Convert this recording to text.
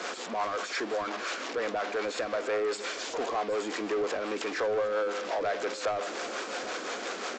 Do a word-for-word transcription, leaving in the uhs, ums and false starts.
Monarchs, Treeborn, bring them back during the standby phase, cool combos you can do with enemy controller, all that good stuff.